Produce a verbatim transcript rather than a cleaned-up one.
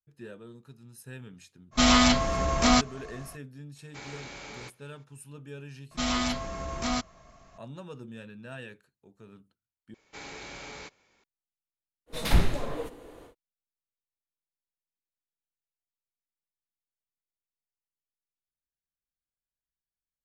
Ya ben o kadını sevmemiştim. Bir de böyle en sevdiğin şey diye gösteren Pusula bir ara Jack'i anlamadım yani, ne ayak o kadın. Bir...